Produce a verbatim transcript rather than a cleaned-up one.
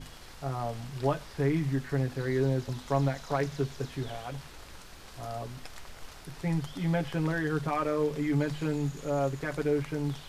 um, what saves your Trinitarianism from that crisis that you had. Um, it seems you mentioned Larry Hurtado, you mentioned uh, the Cappadocians.